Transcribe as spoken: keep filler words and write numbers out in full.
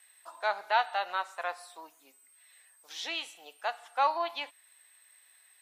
когда-то нас рассудит. В жизни, как в колоде